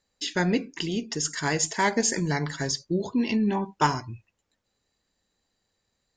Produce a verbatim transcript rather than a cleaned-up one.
Ich war Mitglied des Kreistages im Landkreis Buchen in Nordbaden.